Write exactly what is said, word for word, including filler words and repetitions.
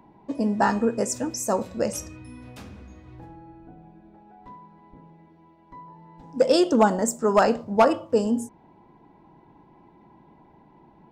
in Bangalore is from southwest. The eighth one is provide white paints